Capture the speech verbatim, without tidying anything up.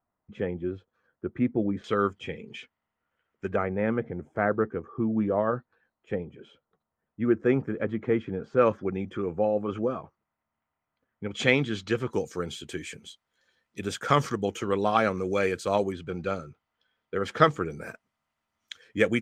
changes, the people we serve change. The dynamic and fabric of who we are changes. You would think that education itself would need to evolve as well. You know, change is difficult for institutions. It is comfortable to rely on the way it's always been done. There is comfort in that. Yet we